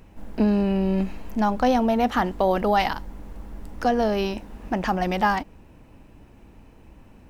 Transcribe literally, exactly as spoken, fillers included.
อืมน้องก็ยังไม่ได้ผ่านโปรด้วยอ่ะก็เลยมันทำอะไรไม่ได้